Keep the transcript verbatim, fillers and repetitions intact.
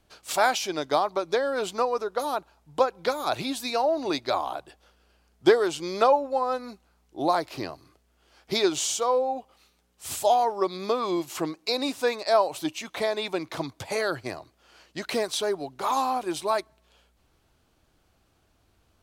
fashion a God, but there is no other God but God. He's the only God. There is no one like him. He is so far removed from anything else that you can't even compare him. You can't say, well, God is like